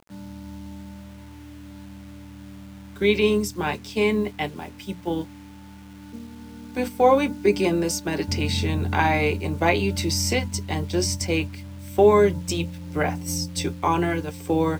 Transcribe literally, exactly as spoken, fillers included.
Greetings, my kin and my people. Before we begin this meditation, I invite you to sit and just take four deep breaths to honor the four